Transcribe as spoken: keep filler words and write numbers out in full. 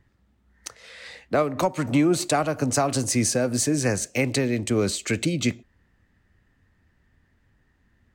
Now, in corporate news, Tata Consultancy Services has entered into a strategic